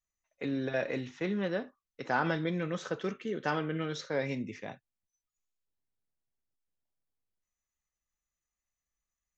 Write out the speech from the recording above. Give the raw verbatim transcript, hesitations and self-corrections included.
ال- الفيلم ده اتعمل منه نسخة تركي واتعمل منه نسخة هندي فعلا.